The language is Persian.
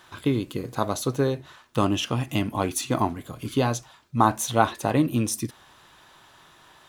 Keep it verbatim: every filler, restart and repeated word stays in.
تحقیقی که توسط دانشگاه ام آی تی آمریکا، یکی از مطرح ترین اینستیتوت